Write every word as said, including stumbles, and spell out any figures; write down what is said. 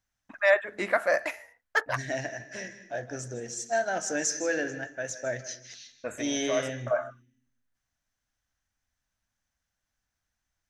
Médio e café. Vai com os dois. Ah, não, são escolhas, né? Faz parte. Assim, eu acho que E